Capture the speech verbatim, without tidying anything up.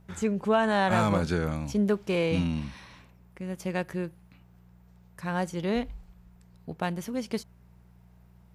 지금 구하나라고. 아, 맞아요. 진돗개. 음. 그래서 제가 그 강아지를 오빠한테 소개시켜